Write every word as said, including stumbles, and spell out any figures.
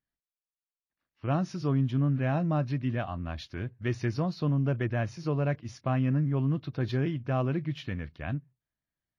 Fransız oyuncunun Real Madrid ile anlaştığı ve sezon sonunda bedelsiz olarak İspanya'nın yolunu tutacağı iddiaları güçlenirken,